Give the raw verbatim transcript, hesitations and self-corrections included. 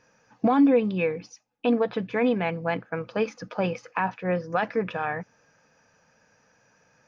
Wandering years, in which a journeyman went from place to place after his lacquer jar.